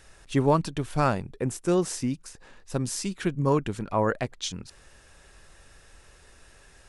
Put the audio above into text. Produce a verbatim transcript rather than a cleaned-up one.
She wanted to find, and still seeks, some secret motive in our actions.